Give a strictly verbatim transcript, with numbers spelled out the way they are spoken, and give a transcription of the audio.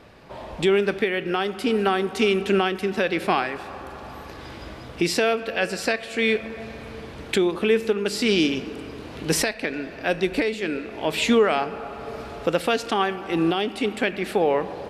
During the period nineteen nineteen to nineteen thirty-five, he served as a secretary to Khalifatul Masih the Second at the occasion of Shura for the first time in nineteen twenty-four